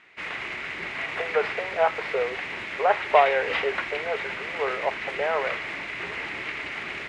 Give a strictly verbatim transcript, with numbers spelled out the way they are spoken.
In the same episode, Blackfire is seen as ruler of Tamaran.